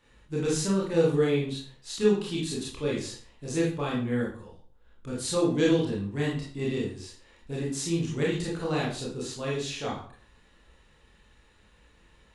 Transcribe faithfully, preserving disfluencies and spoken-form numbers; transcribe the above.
The Basilica of Reims still keeps its place as if by miracle, but so riddled and rent it is that it seems ready to collapse at the slightest shock.